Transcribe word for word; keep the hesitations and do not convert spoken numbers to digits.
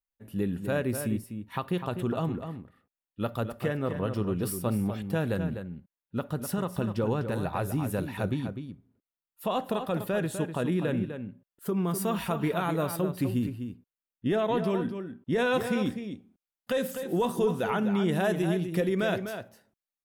للفارس حقيقة الأمر. لقد كان الرجل لصا محتالا، لقد سرق الجواد العزيز الحبيب. فأطرق الفارس قليلا ثم صاح بأعلى صوته: يا رجل، يا أخي، قف وخذ عني هذه الكلمات.